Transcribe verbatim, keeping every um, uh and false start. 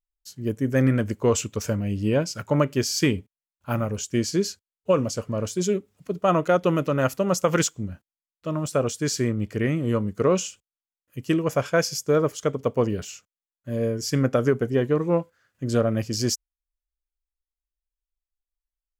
γιατί δεν είναι δικό σου το θέμα υγείας. Ακόμα και εσύ, αν αρρωστήσεις, όλοι μας έχουμε αρρωστήσει, οπότε πάνω κάτω με τον εαυτό μας τα βρίσκουμε. Όταν όμως θα αρρωστήσει η μικρή ή ο μικρός, εκεί λίγο θα χάσεις το έδαφος κάτω από τα πόδια σου. Ε, εσύ με τα δύο παιδιά, Γιώργο, δεν ξέρω αν έχεις ζήσει